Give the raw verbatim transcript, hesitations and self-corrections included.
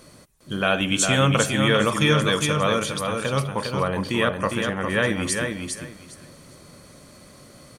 La división, la división recibió elogios de observadores extranjeros por su valentía, profesionalidad y distinción.